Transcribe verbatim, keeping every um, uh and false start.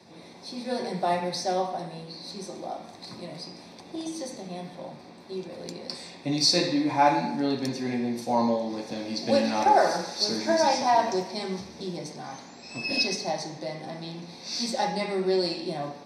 She's really, and by herself, I mean, she's a love. You know, she, he's just a handful. He really is. And you said you hadn't really been through anything formal with him. He's been with in and out her, of surgeries. With her, I have. With him, he has not. Okay. He just hasn't been. I mean, he's. I've never really, you know,